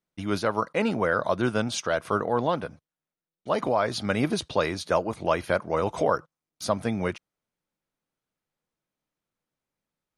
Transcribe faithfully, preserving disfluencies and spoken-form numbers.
he was ever anywhere other than Stratford or London. Likewise, many of his plays dealt with life at royal court, something which